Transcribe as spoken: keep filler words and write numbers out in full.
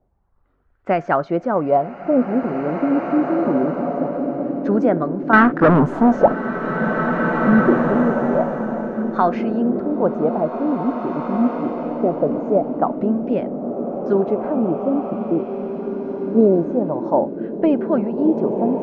在小学教员、共产党员中青春的影响下，逐渐萌发革命思想。一九三六年，郝世英通过结拜金银铁的关系，在本县搞兵变，组织抗日先遣队。秘密泄露后，被迫于一九三